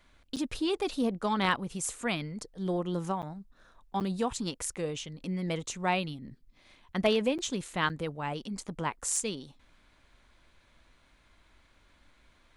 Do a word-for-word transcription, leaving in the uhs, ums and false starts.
It appeared that he had gone out with his friend, Lord Lavant, on a yachting excursion in the Mediterranean, and they eventually found their way into the Black Sea.